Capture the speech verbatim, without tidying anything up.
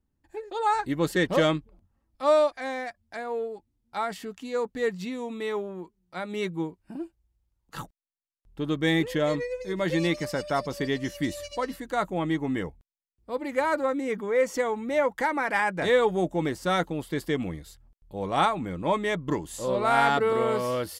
Olá. E você, Chum? Oh, é... eu acho que eu perdi o meu amigo. Tudo bem, Chum. Eu imaginei que essa etapa seria difícil. Pode ficar com um amigo meu. Obrigado, amigo. Esse é o meu camarada. Eu vou começar com os testemunhos. Olá, o meu nome é Bruce. Olá, Bruce.